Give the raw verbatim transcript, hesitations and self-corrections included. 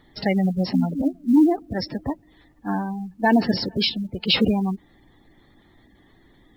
ಸ್ಟೈಲನ್ನು ಅಭ್ಯಾಸ ಮಾಡಿದೆ. ಈಗ ಪ್ರಸ್ತುತ ಗಾನ ಸರಸ್ವತಿ ಶ್ರೀಮತಿ ಕಿಶೋರಿ ಅಮ್ಮ